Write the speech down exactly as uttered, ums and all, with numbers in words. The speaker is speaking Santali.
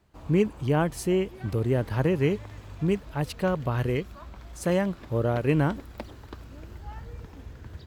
ᱢᱤᱫ ᱤᱭᱟᱨᱰ ᱥᱮ ᱫᱚᱨᱭᱟ ᱫᱷᱟᱨᱮ ᱨᱮ ᱢᱤᱫ ᱟᱪᱠᱟ ᱵᱟᱦᱨᱮ ᱥᱟᱭᱟᱝ ᱦᱚᱨᱟ ᱨᱮᱱᱟᱜ